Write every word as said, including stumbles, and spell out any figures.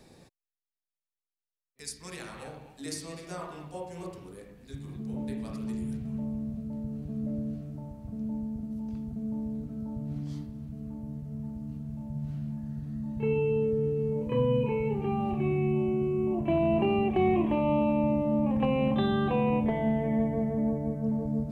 Esploriamo le sonorità un po' più mature del gruppo dei Quattro di Liverpool.